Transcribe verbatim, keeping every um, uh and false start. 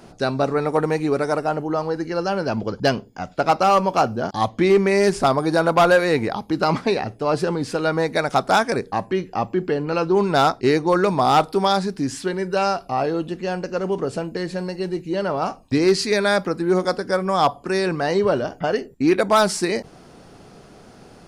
සැම්බර් වෙනකොට මේක ඉවර කර ගන්න පුළුවන් වේද කියලා දන්නේ දැන් මොකද දැන් ඇත්ත කතාව මොකද්ද අපි මේ සමග ජන බලවේගය අපි තමයි අත් වශයෙන්ම ඉස්සලා මේක ගැන කතා කරේ අපි අපි පෙන්නලා දුන්නා ඒගොල්ලෝ මාර්තු මාසේ තිස් වෙනිදා ආයෝජකයන්ට කරපු ප්‍රසන්ටේෂන් එකේදී කියනවා දේශීය ණය ප්‍රතිව්‍යුහගත කරනවා අප්‍රේල් මැයි වල හරි ඊට පස්සේ